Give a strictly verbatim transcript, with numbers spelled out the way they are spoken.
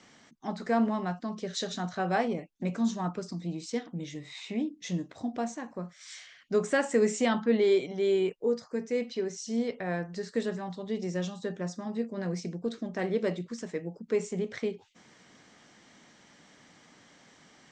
En tout cas, moi, maintenant qui recherche un travail, mais quand je vois un poste en fiduciaire, mais je fuis, je ne prends pas ça, quoi. Donc ça, c'est aussi un peu les, les autres côtés, puis aussi euh, de ce que j'avais entendu des agences de placement, vu qu'on a aussi beaucoup de frontaliers, bah du coup, ça fait beaucoup baisser les prix.